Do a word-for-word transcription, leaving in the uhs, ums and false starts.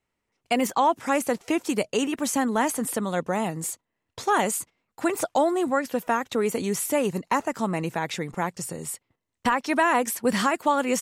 And is all priced at fifty to eighty percent less than similar brands. Plus, Quince only works with factories that use safe and ethical manufacturing practices. Pack your bags with high-quality